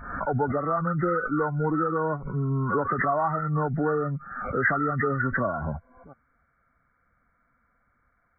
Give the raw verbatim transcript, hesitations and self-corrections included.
o porque realmente los murgueros, los que trabajan, no pueden salir antes de sus trabajos.